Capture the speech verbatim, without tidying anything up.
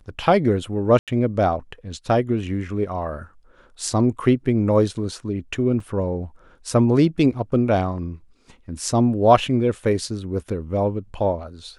The tigers were rushing about, as tigers usually are, some creeping noiselessly to and fro, some leaping up and down, and some washing their faces with their velvet paws.